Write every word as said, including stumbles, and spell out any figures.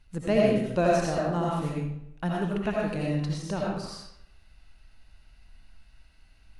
The bailiff burst out laughing, and looked back again at his ducks.